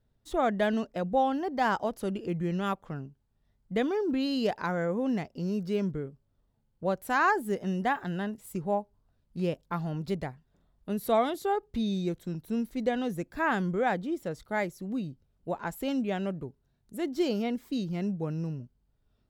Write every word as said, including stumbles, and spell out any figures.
sɔre da no ɛbɔ ne da a ɔtɔ de aduonu akron. Dɛm mmerɛ yi yɛ awerɛhow na anigye mberɛ. Wɔtaa dze nda anan si hɔ yɛ ahomgye da. Nsɔrensɔr pii yɛ tuntum fi da no dze kaa mberɛ a Jesus Christ wui wɔ asɛnnua no do dze gyee hɛn fii hɛn bɔn no mu.